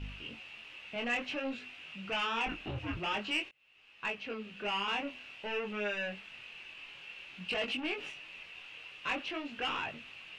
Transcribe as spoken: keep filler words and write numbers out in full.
And I chose God over logic. I chose God over judgment. I chose God.